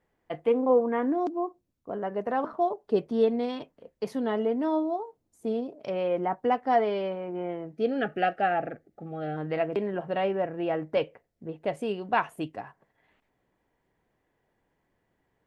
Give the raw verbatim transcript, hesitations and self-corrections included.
Tengo una Lenovo con la que trabajo que tiene, es una Lenovo, ¿sí? Eh, la placa de, tiene una placa r- como de, de la que tienen los drivers Realtek, ¿viste? Así, básica.